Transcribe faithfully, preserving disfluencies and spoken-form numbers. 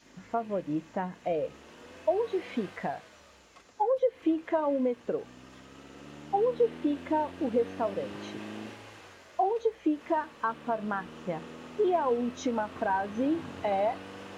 A favorita é... Onde fica? Onde fica o metrô? Onde fica o restaurante? Onde fica a farmácia? E a última frase é...